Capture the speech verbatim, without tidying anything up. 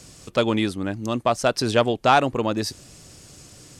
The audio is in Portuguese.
protagonismo, né? No ano passado vocês já voltaram para uma decisão